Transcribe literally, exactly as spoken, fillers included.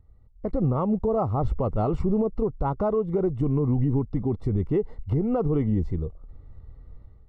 একটা নামকরা হাসপাতাল শুধুমাত্র টাকা রোজগারের জন্য রুগী ভর্তি করছে দেখে ঘেন্না ধরে গিয়েছিল।